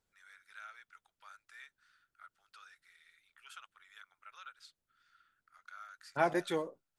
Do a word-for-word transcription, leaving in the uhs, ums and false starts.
nivel grave, preocupante, al punto de que incluso nos prohibían comprar dólares. Acá existe... Ah, de hecho,